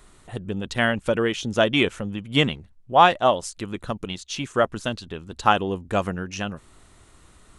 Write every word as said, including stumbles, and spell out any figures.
had been the Terran Federation's idea from the beginning. Why else give the company's chief representative the title of Governor General?